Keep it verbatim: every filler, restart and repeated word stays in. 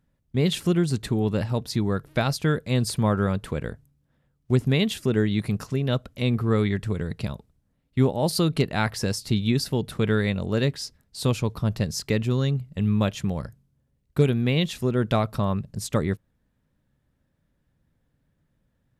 ManageFlitter is a tool that helps you work faster and smarter on Twitter. With ManageFlitter, you can clean up and grow your Twitter account. You will also get access to useful Twitter analytics, social content scheduling, and much more. Go to manage flitter dot com and start your